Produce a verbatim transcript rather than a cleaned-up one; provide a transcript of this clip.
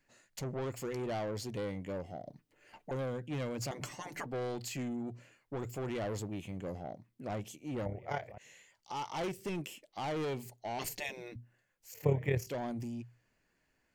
to work for eight hours a day and go home. Or, you know, it's uncomfortable to work forty hours a week and go home. Like, you know, I, I think I have often focused on the